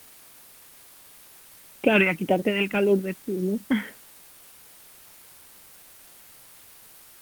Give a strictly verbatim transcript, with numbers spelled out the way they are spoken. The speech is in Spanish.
Claro, y a quitarte del calor de tú, ¿no?